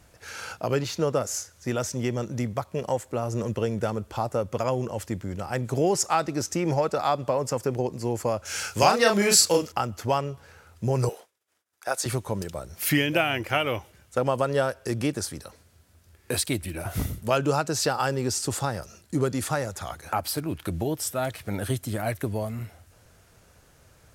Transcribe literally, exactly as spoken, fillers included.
Aber nicht nur das. Sie lassen jemanden die Backen aufblasen und bringen damit Pater Braun auf die Bühne. Ein großartiges Team heute Abend bei uns auf dem roten Sofa. Vanja Müß und Antoine Monod. Herzlich willkommen, ihr beiden. Vielen Dank. Hallo. Sag mal, Vanja, geht es wieder? Es geht wieder. Weil du hattest ja einiges zu feiern über die Feiertage. Absolut. Geburtstag. Ich bin richtig alt geworden.